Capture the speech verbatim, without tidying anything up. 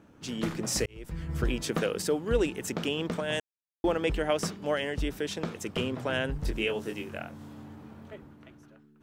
You can save for each of those. So really, it's a game plan. If you want to make your house more energy efficient, it's a game plan to be able to do that.